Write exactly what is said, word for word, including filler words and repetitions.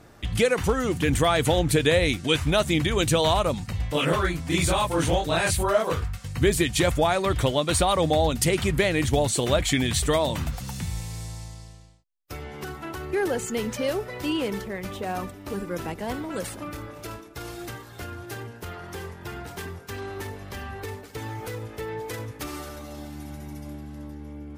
Get approved and drive home today with nothing due until autumn. But hurry, these offers won't last forever. Visit Jeff Weiler Columbus Auto Mall and take advantage while selection is strong. You're listening to The Intern Show with Rebecca and Melissa.